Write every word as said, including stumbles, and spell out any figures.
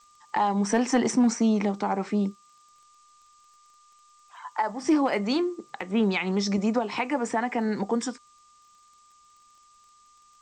آه مسلسل اسمه سي، لو تعرفيه. آه بصي، هو قديم قديم يعني، مش جديد ولا حاجة، بس أنا كان ما كنتش